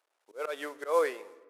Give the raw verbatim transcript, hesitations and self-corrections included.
Where are you going?